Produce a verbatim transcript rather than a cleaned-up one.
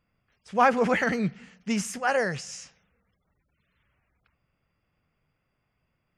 It's why we're wearing these sweaters.